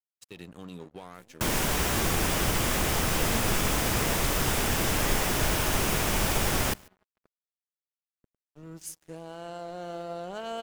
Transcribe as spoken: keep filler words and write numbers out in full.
interested in owning a watch or... Sky.